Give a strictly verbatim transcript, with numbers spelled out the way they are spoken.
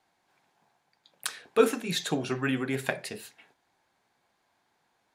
Both of these tools are really, really effective.